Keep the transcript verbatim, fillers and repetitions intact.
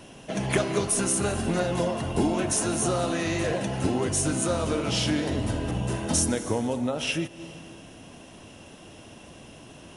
Kad god se sretnemo, uvek se zalije, uvek se završi s nekom od naših.